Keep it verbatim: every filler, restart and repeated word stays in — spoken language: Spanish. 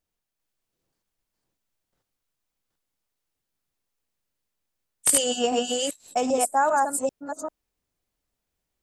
Sí, ella estaba haciendo